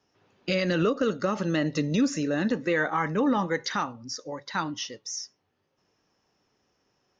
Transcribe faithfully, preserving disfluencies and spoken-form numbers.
In local government in New Zealand, there are no longer towns or townships.